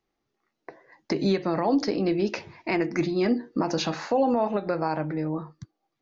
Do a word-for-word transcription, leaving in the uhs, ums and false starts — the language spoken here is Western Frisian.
De iepenromte yn 'e wyk en it grien moatte safolle mooglik bewarre bliuwe.